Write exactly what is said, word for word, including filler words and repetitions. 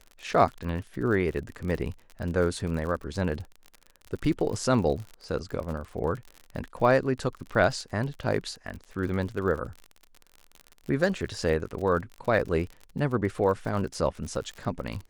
shocked and infuriated the committee and those whom they represented. The people assembled, says Governor Ford, and quietly took the press and types and threw them into the river. We venture to say that the word quietly never before found itself in such company.